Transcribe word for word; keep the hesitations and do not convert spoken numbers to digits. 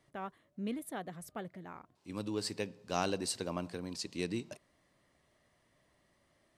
තා මෙලෙස අදහස් පළ කළා. ඉමදුව සිට ගාල්ල දෙසට ගමන් කරමින් සිටියේදී